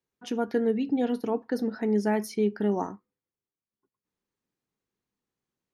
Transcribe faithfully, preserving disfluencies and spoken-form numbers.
впроваджувати новітні розробки з механізації крила.